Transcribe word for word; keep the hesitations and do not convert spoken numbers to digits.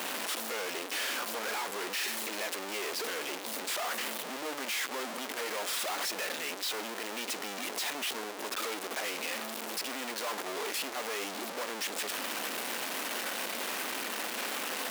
early, on average eleven years early, in fact. Your mortgage won't be paid off accidentally, so you're going to need to be intentional with overpaying it. To give you an example, if you have a one hundred fifty